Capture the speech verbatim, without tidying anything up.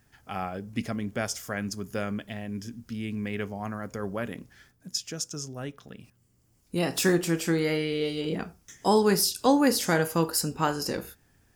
uh, becoming best friends with them and being maid of honor at their wedding. That's just as likely. Yeah, true, true, true. Yeah, yeah, yeah, yeah. Always, always try to focus on positive.